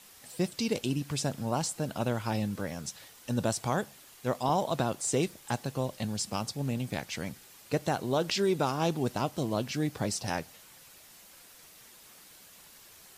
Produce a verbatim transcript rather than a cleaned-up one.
fifty to eighty percent less than other high-end brands. And the best part? They're all about safe, ethical, and responsible manufacturing. Get that luxury vibe without the luxury price tag.